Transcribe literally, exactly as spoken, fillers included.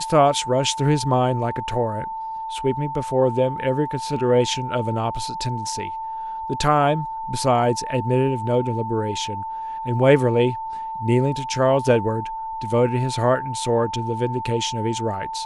thoughts rushed through his mind like a torrent, sweeping before them every consideration of an opposite tendency. The time, besides, admitted of no deliberation, and Waverley, kneeling to Charles Edward, devoted his heart and sword to the vindication of his rights.